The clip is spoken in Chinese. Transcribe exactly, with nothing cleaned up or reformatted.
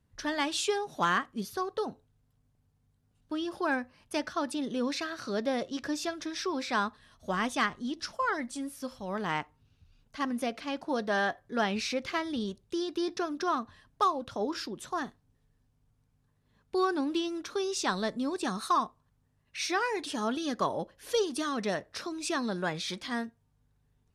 传来喧哗与骚动。不一会儿，在靠近流沙河的一棵香椿树上滑下一串金丝猴来，它们在开阔的卵石滩里跌跌撞撞，抱头鼠窜。波农丁吹响了牛角号，十二条猎狗吠叫着冲向了卵石滩。